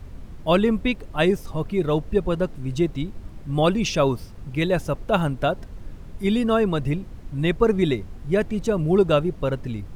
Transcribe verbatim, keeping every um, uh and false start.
Olympic ice hockey रौप्यपदक विजेती Molly शाउस गेल्या सप्ताहांतात इलिनॉयमधील Naperville या तिच्या मूळ गावी परतली.